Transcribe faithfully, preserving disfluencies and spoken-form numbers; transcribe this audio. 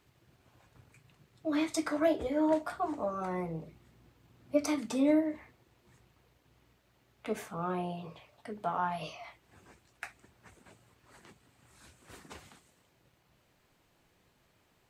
Oh, I have to go right now. Come on. We have to have dinner. Okay, fine. Goodbye.